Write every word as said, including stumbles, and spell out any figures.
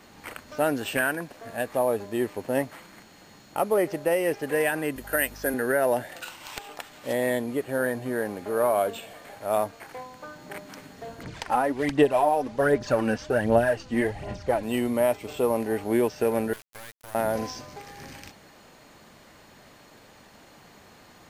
Sun's are shining. That's always a beautiful thing. I believe today is the day I need to crank Cinderella and get her in here in the garage. Uh, I redid all the brakes on this thing last year. It's got new master cylinders, wheel cylinders, lines.